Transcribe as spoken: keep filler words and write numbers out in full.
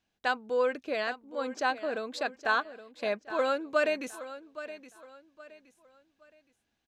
आतां बोर्ड खेळांत मनशाक हरोवंक शकता हें पळोवन बरें दिसता.